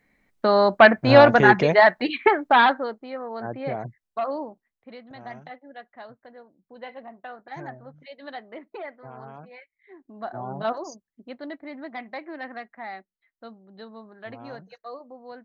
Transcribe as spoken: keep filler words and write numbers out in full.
तो पढ़ती है और हाँ ठीक बनाती है। जाती है। सास होती है, वो बोलती है, अच्छा। बहू फ्रिज में हाँ घंटा क्यों रखा है, उसका जो पूजा का घंटा होता है ना, तो वो हाँ फ्रिज में रख देती है। तो वो हाँ बोलती है, "ब- हाँ बहू ये तूने फ्रिज में घंटा क्यों रख रखा है"। तो जो वो लड़की हाँ होती है, बहू, वो बोलती